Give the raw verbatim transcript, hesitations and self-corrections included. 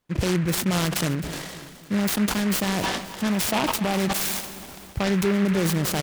paid this much, and, you know, sometimes that kind of sucks, but it's part of doing the business.